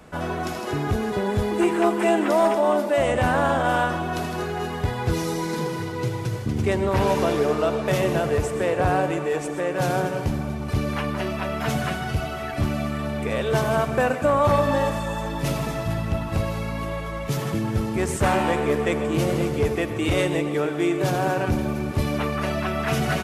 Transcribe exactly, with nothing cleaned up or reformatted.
Dijo que no volverá, que no valió la pena de esperar y de esperar, que la perdones, que sabe que te quiere y que te tiene que olvidar.